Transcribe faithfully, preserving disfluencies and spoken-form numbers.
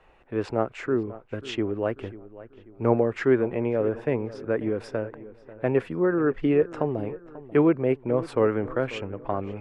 It is not true that she would like it. No more true than any other things that you have said. And if you were to repeat it till night, it would make no sort of impression upon me.